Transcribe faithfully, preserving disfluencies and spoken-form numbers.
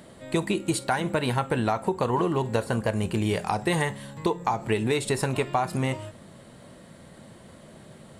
क्योंकि इस टाइम पर यहाँ पर लाखों करोड़ों लोग दर्शन करने के लिए आते हैं। तो आप रेलवे स्टेशन के पास में